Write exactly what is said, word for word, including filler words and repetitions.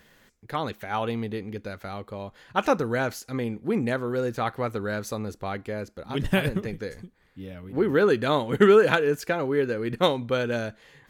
Conley fouled him. He didn't get that foul call. I thought the refs, I mean, we never really talk about the refs on this podcast, but I, I didn't think that. Yeah, we, we really don't. We really, it's kind of weird that we don't, but uh,